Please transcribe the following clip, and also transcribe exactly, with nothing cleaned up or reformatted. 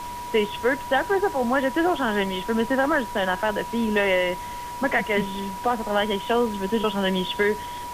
tes cheveux. Puis c'est un peu ça pour moi. J'ai toujours changé mes cheveux, mais c'est vraiment juste une affaire de fille, là. Moi, quand que je passe à travers quelque chose, je veux toujours changer mes cheveux.